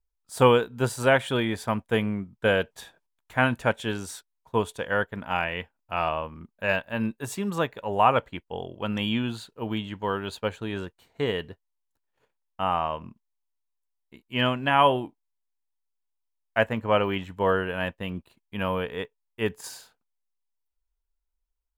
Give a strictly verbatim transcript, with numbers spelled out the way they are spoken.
So uh, this is actually something that kind of touches close to Eric and I. Um, and, and it seems like a lot of people, when they use a Ouija board, especially as a kid, um, y- you know, now I think about a Ouija board and I think, you know, it it's